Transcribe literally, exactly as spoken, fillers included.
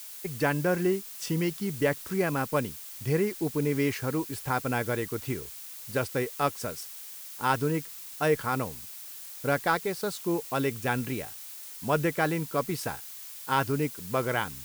अलेक्जान्डरले छिमेकी ब्याक्ट्रियामा पनि धेरै उपनिवेशहरू स्थापना गरेको थियो, जस्तै अक्सस, आधुनिक ऐ खानौम र काकेससको अलेक्जान्ड्रिया, मध्यकालीन कपिसा, आधुनिक बगराम।